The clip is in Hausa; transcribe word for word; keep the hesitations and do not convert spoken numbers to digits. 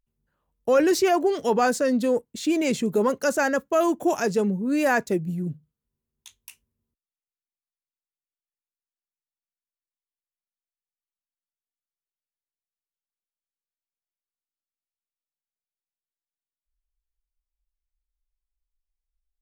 Olusegun Obasanjo shi ne shugaban ƙasa na farko a Jamhuriya ta biyu.